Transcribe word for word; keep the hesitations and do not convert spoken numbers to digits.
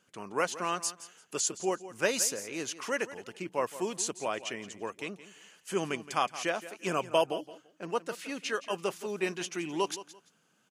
On restaurants, the support, they say, is critical to keep our food supply chains working, filming Top Chef in a bubble, and what the future of the food industry looks like.